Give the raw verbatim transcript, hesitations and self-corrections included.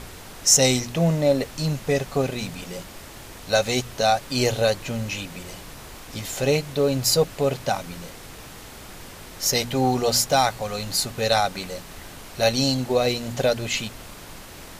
Sei il tunnel impercorribile, la vetta irraggiungibile, il freddo insopportabile. Sei tu l'ostacolo insuperabile, la lingua intraducibile.